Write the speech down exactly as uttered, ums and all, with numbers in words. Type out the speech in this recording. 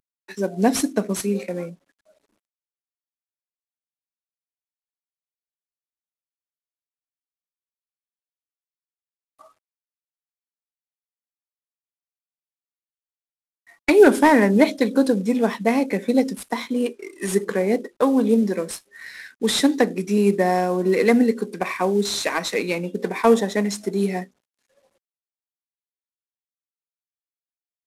لحظة بنفس التفاصيل كمان. أيوه فعلًا، ريحة الكتب دي لوحدها كفيلة تفتح لي ذكريات أول يوم دراسة، والشنطة الجديدة والأقلام اللي كنت باحوّش عش يعني كنت باحوّش عشان أشتريها.